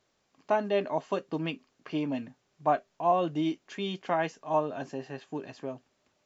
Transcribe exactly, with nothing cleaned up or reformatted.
Tan then offered to make payment but all the three tries all unsuccessful as well